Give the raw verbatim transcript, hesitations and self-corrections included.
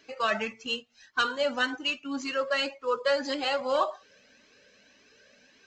Recorded थी। हमने one three to zero का एक टोटल जो है वो